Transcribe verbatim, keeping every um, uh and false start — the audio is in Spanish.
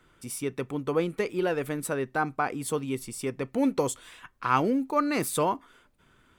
diecisiete punto veinte y la defensa de Tampa hizo diecisiete puntos. Aún con eso,